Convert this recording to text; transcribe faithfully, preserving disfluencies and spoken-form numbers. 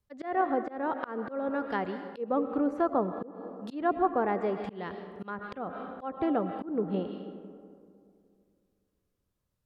ହଜାର ହଜାର ଆନ୍ଦୋଳନକାରୀ ଏବଂ କୃଷକଙ୍କୁ ଗିରଫ କରାଯାଇଥିଲା, ମାତ୍ର ପଟେଲଙ୍କୁ ନୁହେଁ।